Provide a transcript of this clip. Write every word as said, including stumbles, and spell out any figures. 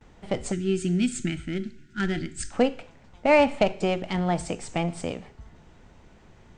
Benefits of using this method are that it's quick, very effective and less expensive.